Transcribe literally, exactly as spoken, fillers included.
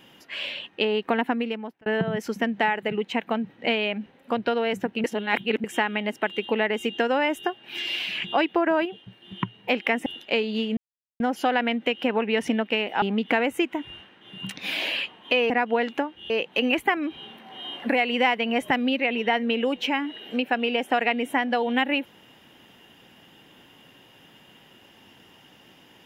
Eh, con la familia hemos tratado de sustentar, de luchar con, eh, con todo esto, que son exámenes particulares y todo esto. Hoy por hoy, el cáncer, eh, y no solamente que volvió, sino que a mi cabecita eh, ha vuelto. Eh, en esta realidad, en esta mi realidad, mi lucha, mi familia está organizando una rifa